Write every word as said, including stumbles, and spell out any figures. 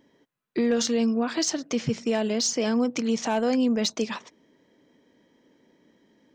Los lenguajes artificiales se han utilizado en investigación.